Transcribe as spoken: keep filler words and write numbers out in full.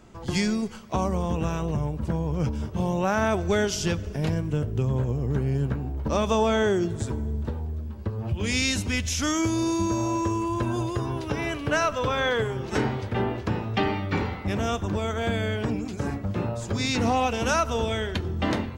You are all I long for, all I worship and adore. In other words, please be true. In other words, in other words, sweetheart, in other words.